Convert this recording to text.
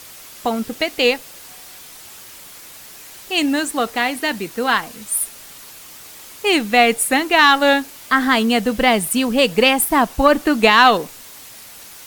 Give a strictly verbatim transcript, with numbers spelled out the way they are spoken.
ponto pt e nos locais habituais. Ivete Sangalo, a rainha do Brasil, regressa a Portugal.